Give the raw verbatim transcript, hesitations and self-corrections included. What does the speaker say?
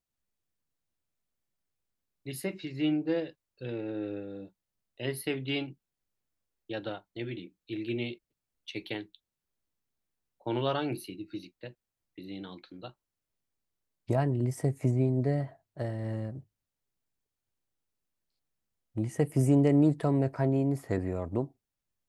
Lise fiziğinde eee, en sevdiğin ya da ne bileyim ilgini çeken konular hangisiydi fizikte? Fiziğin altında. Yani lise fiziğinde eee, lise fiziğinde Newton mekaniğini seviyordum.